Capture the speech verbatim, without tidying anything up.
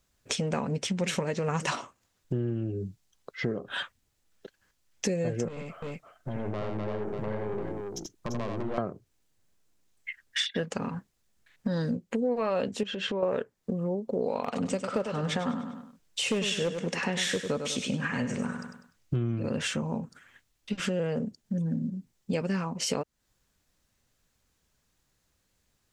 听到，你听不出来就拉倒。嗯，是的，对对对对，还是蛮蛮蛮蛮不一样。是的，嗯，不过就是说，如果你在课堂上确实不太适合批评孩子啦，嗯，有的时候就是嗯也不太好笑。